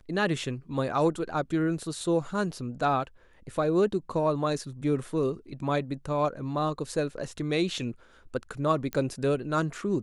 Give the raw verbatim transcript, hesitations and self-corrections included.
In addition, my outward appearance was so handsome that if I were to call myself beautiful, it might be thought a mark of self-estimation, but could not be considered an untruth.